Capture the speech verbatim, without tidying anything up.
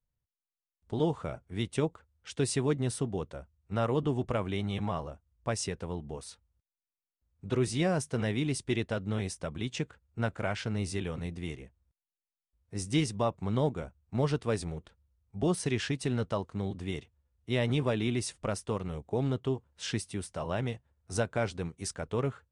Плохо, Витек, что сегодня суббота, народу в управлении мало, посетовал босс. Друзья остановились перед одной из табличек, накрашенной зеленой двери. Здесь баб много, может возьмут. Босс решительно толкнул дверь, и они валились в просторную комнату с шестью столами, за каждым из которых